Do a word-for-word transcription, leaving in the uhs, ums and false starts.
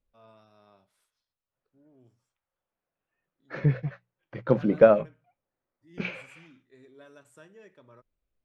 Ah, uf. Y Es la complicado. mar... Sí, sí, sí. eh, la lasaña de camarón